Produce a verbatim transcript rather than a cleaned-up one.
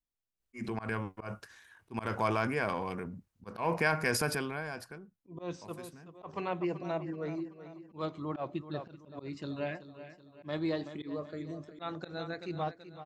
कि तुम्हारा बात तुम्हारा कॉल आ गया। और बताओ क्या कैसा चल रहा है आजकल बस सब ऑफिस में। अपना भी अपना भी वही वर्कलोड, ऑफिस प्रेशर सब वही चल रहा है। मैं भी आज फ्री हुआ, कई दिन से प्लान कर रहा था कि बात